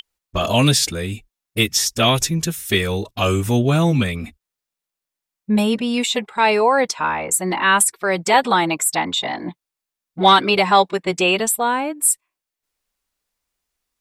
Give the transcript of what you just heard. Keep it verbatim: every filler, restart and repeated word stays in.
But honestly, it's starting to feel overwhelming. Maybe you should prioritize and ask for a deadline extension. Want me to help with the data slides?